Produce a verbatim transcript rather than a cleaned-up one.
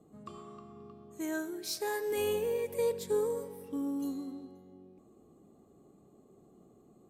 留下你的祝福，